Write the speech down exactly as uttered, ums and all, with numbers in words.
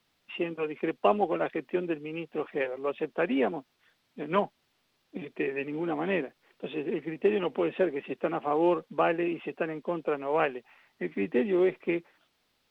diciendo discrepamos con la gestión del ministro Heber. ¿Lo aceptaríamos? No, este, de ninguna manera. Entonces el criterio no puede ser que si están a favor vale y si están en contra no vale. El criterio es que